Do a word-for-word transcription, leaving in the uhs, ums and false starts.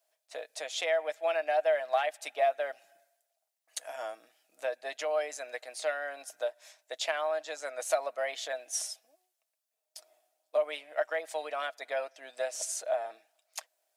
to, to share with one another in life together um, the, the joys and the concerns, the, the challenges and the celebrations. Lord, we are grateful we don't have to go through this um,